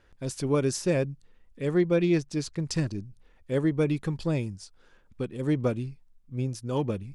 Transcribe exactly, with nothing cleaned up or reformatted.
As to what is said, everybody is discontented, everybody complains, but everybody means nobody.